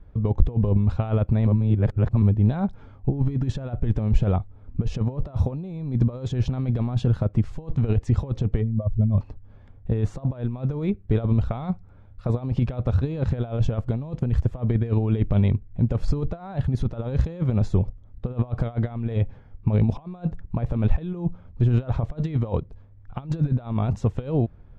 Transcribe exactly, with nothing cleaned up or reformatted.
באוקטובר במחאה על התנאים במי להקמת המדינה, הוא הביא דרישה להפיל את הממשלה. בשבועות האחרונים מתברר שישנה מגמה של חטיפות ורציחות של פעילים בהפגנות. סברה אל-מדאווי, פעילה במחאה, חזרה מכיכר תחריר, החלה הרש של ההפגנות ונחטפה בידי רעולי פנים. הם תפסו אותה, הכניסו אותה לרכב ונסו. אותו דבר קרה גם למרי מוחמד, מייתם אל-חלו ושוג'אל חפאג'י ועוד. אמג'ד דעמת, סופר,